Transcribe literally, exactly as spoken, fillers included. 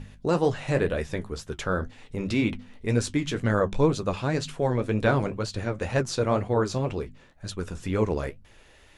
Level-headed, I think, was the term. Indeed, in the speech of Mariposa, the highest form of endowment was to have the head set on horizontally, as with a theodolite.